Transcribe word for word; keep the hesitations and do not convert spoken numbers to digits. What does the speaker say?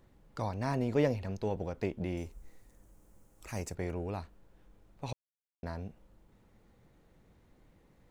ก่อนหน้านี้ก็ยังเห็นทำตัวปกติดีใครจะไปรู้ล่ะว่าเขานั้น